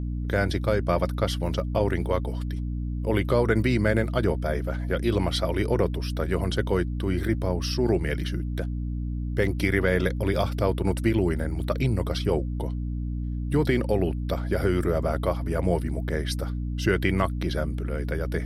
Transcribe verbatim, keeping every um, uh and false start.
Käänsi kaipaavat kasvonsa aurinkoa kohti. Oli kauden viimeinen ajopäivä ja ilmassa oli odotusta, johon sekoittui ripaus surumielisyyttä. Penkkiriveille oli ahtautunut viluinen, mutta innokas joukko. Juotiin olutta ja höyryävää kahvia muovimukeista, syötiin nakkisämpylöitä ja tehtiin